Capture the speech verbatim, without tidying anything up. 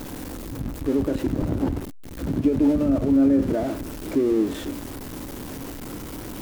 pero casi todas no. Yo tengo una, una letra que es